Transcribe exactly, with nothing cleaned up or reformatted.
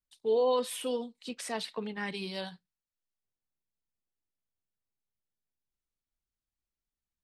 Osso, o que que você acha que combinaria?